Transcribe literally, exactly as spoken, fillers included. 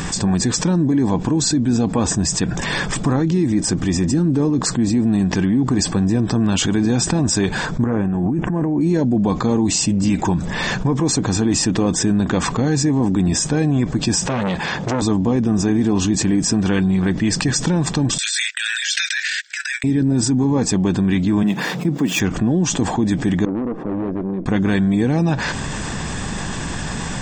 У этих стран были вопросы безопасности. В Праге вице-президент дал эксклюзивное интервью корреспондентам нашей радиостанции Брайану Уитмару и Абубакару Сиддику. Вопросы касались ситуации на Кавказе, в Афганистане и Пакистане. Джозеф Байден заверил жителей центральноевропейских стран в том, что Соединенные Штаты не намерены забывать об этом регионе, и подчеркнул, что в ходе переговоров о ядерной программе Ирана